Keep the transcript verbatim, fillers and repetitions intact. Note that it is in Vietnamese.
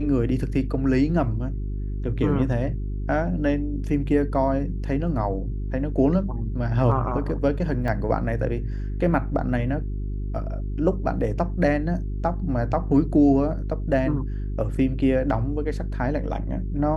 người đi thực thi công lý ngầm á, kiểu kiểu như ừ. thế á, nên phim kia coi thấy nó ngầu, thấy nó cuốn lắm, mà hợp à, với cái với cái hình ảnh của bạn này, tại vì cái mặt bạn này nó uh, lúc bạn để tóc đen á, tóc mà tóc húi cua á, tóc đen, ừ. ở phim kia đóng với cái sắc thái lạnh lạnh á, nó